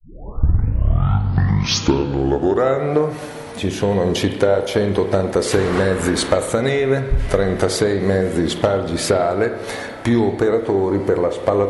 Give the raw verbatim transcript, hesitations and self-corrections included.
Stanno lavorando, ci sono in città centottantasei mezzi spazzaneve, trentasei mezzi spargisale, più operatori per la spalla